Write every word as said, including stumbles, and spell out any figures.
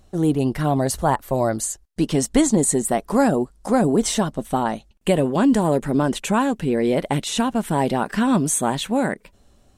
leading commerce platforms. Because businesses that grow, grow with Shopify. Get a one dollar per month trial period at shopify.com slash work.